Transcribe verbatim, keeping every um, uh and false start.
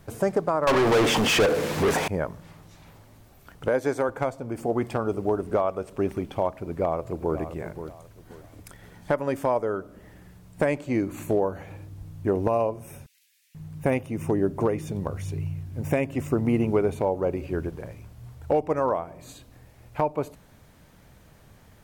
Think about our relationship with Him. But as is our custom, before we turn to the Word of God, let's briefly talk to the God of the Word again. Heavenly Father, thank you for your love. Thank you for your grace and mercy. And thank you for meeting with us already here today. Open our eyes. Help us